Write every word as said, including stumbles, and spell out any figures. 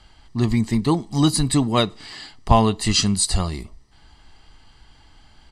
living thing. Don't listen to what politicians tell you.